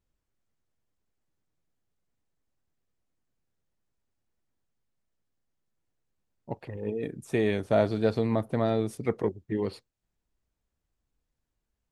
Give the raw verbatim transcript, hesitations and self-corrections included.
Ok, sí, o sea, esos ya son más temas reproductivos.